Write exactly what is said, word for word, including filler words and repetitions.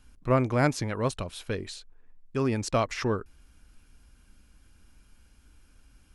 but on glancing at Rostov's face, Ilyin stopped short.